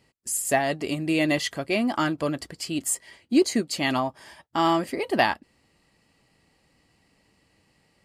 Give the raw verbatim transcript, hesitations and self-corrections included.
said Indian-ish cooking on Bon Appetit's YouTube channel, um, if you're into that.